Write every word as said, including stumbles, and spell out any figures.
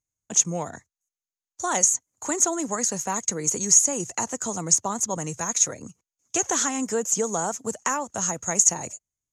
much more. Plus, Quince only works with factories that use safe, ethical, and responsible manufacturing. Get the high-end goods you'll love without the high price tag.